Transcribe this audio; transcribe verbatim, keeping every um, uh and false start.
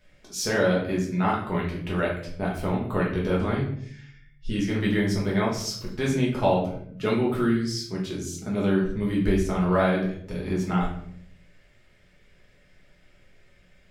Sarah is not going to direct that film, according to Deadline. He's going to be doing something else with Disney called Jungle Cruise, which is another movie based on a ride that is not